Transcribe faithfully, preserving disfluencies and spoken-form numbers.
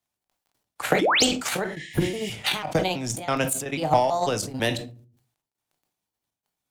Creepy, creepy happenings down at City Hall, as we mentioned.